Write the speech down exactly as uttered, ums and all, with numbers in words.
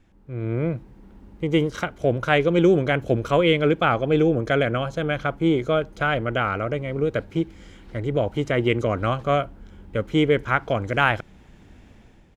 อืมจริงๆผมใครก็ไม่รู้เหมือนกันผมเขาเองกันหรือเปล่าก็ไม่รู้เหมือนกันแหละเนาะใช่ไหมครับพี่ก็ใช่มาด่าเราได้ไงไม่รู้แต่พี่อย่างที่บอกพี่ใจเย็นก่อนเนาะก็เดี๋ยวพี่ไปพักก่อนก็ได้ครับ